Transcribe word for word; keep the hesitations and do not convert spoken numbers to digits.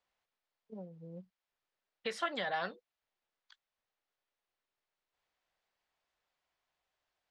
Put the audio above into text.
Mm. ¿Qué soñarán?